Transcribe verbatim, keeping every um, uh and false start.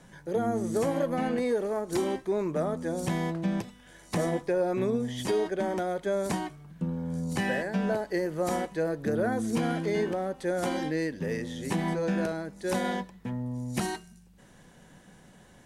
Разорванный радиокомбата, потому что граната bella e vata, grazna e vata, le leggi isolata.